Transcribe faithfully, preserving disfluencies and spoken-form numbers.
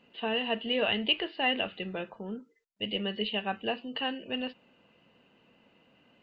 Fall hat Leo ein dickes Seil auf dem Balkon, mit dem er sich herablassen kann, wenn das